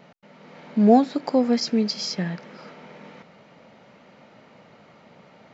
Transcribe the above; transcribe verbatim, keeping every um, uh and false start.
музыку восьмидесятых